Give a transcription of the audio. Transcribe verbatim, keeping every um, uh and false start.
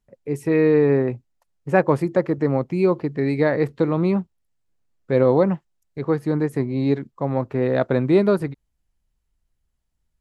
ese, esa cosita que te motive, que te diga esto es lo mío, pero bueno, es cuestión de seguir como que aprendiendo, seguir